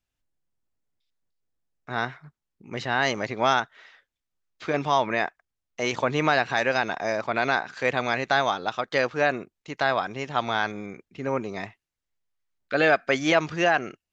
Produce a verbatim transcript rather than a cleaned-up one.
ฮะไม่ใช่หมายถึงว่าเพื่อนพ่อผมเนี่ยไอคนที่มาจากไทยด้วยกันอ่ะเออคนนั้นอ่ะเคยทำงานที่ไต้หวันแล้วเขาเจอเพื่อนที่ไต้หวันที่ทำงานที่นู่นอีกไงก็เลยแบบไปเยี่ยมเพื่อน